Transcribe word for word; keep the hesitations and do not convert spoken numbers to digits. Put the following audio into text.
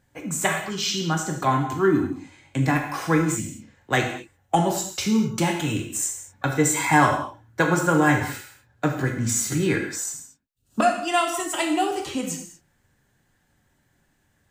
exactly she must have gone through in that crazy, like almost two decades of this hell that was the life of Britney Spears. But, you know, since I know the kids